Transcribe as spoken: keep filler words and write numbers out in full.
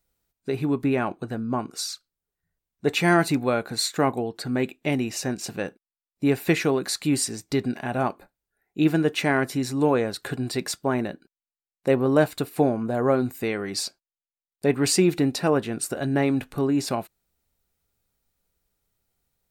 that he would be out within months. The charity workers struggled to make any sense of it. The official excuses didn't add up. Even the charity's lawyers couldn't explain it. They were left to form their own theories. They'd received intelligence that a named police officer